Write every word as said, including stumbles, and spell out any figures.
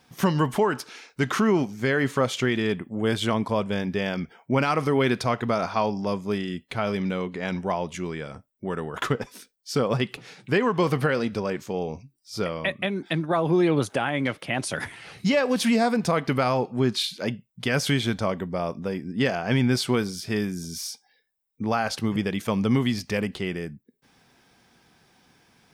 From reports, the crew, very frustrated with Jean-Claude Van Damme, went out of their way to talk about how lovely Kylie Minogue and Raul Julia were to work with. So, like, they were both apparently delightful. So, and and, and Raul Julia was dying of cancer. Yeah, which we haven't talked about, which I guess we should talk about. Like, yeah, I mean, this was his last movie that he filmed. The movie's dedicated